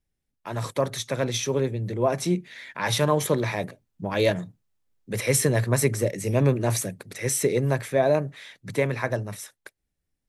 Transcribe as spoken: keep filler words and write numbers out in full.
انا اخترت اشتغل الشغل من دلوقتي عشان اوصل لحاجة معينة. بتحس انك ماسك ز- زمام بنفسك، بتحس انك فعلا بتعمل حاجة لنفسك.